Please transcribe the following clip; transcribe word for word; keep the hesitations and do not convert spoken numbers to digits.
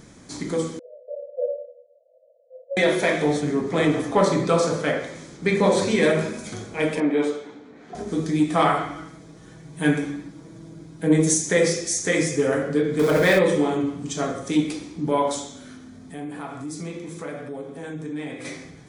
Because it affect also your playing. Of course it does affect. Because here I can just put the guitar and and it stays stays there. The, the Barbados one, which are thick box and have this maple fretboard and the neck,